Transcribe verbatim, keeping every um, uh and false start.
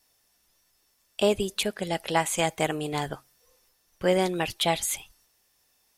He dicho que la clase ha terminado. Pueden marcharse.